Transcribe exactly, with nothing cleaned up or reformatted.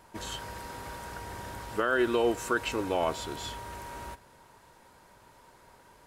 Very low frictional losses.